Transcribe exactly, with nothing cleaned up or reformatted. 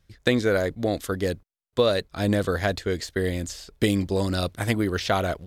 things that I won't forget. But I never had to experience being blown up. I think we were shot at